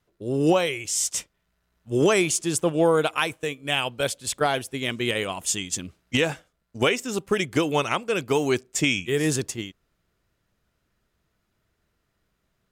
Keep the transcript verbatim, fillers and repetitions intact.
waste. Waste is the word I think now best describes the N B A offseason. Yeah, waste is a pretty good one. I'm going to go with tease. It is a tease.